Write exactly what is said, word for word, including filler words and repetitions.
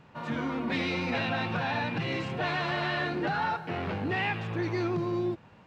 To me, and I gladly stand up next to you.